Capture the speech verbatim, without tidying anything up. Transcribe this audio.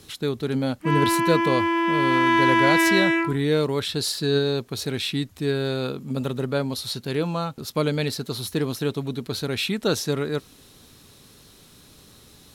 Štai jau turime universiteto delegaciją, kurie ruošiasi pasirašyti bendradarbiavimo susitarimą. Spalio mėnesį tas susitarimas turėtų būti pasirašytas ir, ir